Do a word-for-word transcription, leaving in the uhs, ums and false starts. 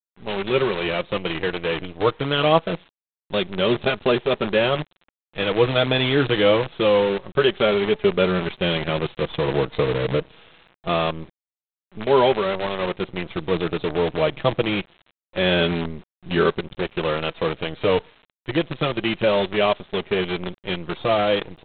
well, we literally have somebody here today who's worked in that office, like knows that place up and down, and it wasn't that many years ago, so I'm pretty excited to get to a better understanding how this stuff sort of works over there. But um, moreover, I want to know what this means for Blizzard as a worldwide company, and Europe in particular, and that sort of thing. So to get to some of the details, the office located in, in Versailles